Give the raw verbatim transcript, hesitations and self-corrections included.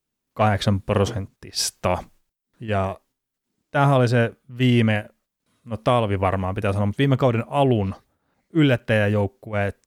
kahdeksan prosenttista. Ja tämähän oli se viime, no talvi varmaan pitää sanoa, mutta viime kauden alun yllättäjäjoukkue